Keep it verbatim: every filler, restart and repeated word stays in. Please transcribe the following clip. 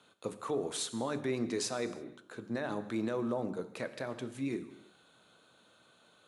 Of course, my being disabled could now be no longer kept out of view.